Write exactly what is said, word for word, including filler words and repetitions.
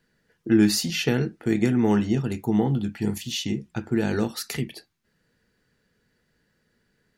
Le C shell peut également lire les commandes depuis un fichier, appelé alors script.